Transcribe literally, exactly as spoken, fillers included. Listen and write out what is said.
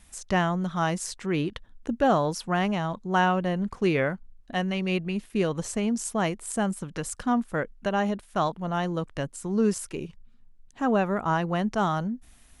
Down the high street, the bells rang out loud and clear, and they made me feel the same slight sense of discomfort that I had felt when I looked at Zaluski. However, I went on.